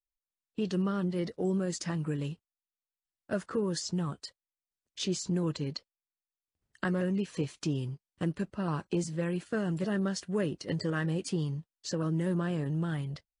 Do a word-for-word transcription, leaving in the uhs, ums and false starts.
he demanded almost angrily. Of course not. She snorted. I'm only fifteen, and Papa is very firm that I must wait until I'm eighteen, so I'll know my own mind.